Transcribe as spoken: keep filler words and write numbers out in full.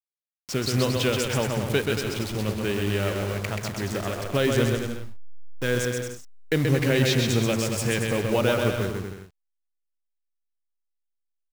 So it's not just health and fitness, which is one of the, uh, one of the categories that Alex plays in. There's implications and lessons here for whatever